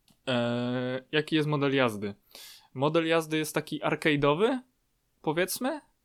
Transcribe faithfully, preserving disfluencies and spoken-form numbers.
E, jaki jest model jazdy? Model jazdy jest taki arcade'owy, powiedzmy.